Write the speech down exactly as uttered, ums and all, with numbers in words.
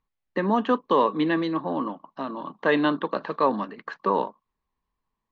で、もうちょっと南の方の、あの台南とか高雄まで行くと、